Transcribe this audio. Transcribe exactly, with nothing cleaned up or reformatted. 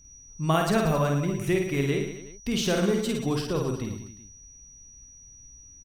माझ्या भावांनी जे केले ती शरमेची गोष्ट होती.